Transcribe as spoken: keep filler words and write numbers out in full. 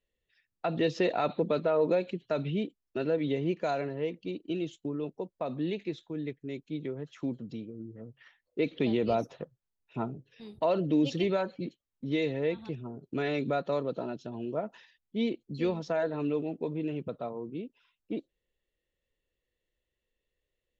अब जैसे आपको पता होगा कि तभी मतलब यही कारण है कि इन स्कूलों को पब्लिक स्कूल लिखने की जो है छूट दी गई है। एक तो ये एग्जैक्टली। बात है। हाँ। हम्म। और दूसरी लेकिन बात ये है हाँ कि हाँ। हाँ, मैं एक बात और बताना चाहूंगा कि जो हम्म। शायद हम लोगों को भी नहीं पता होगी कि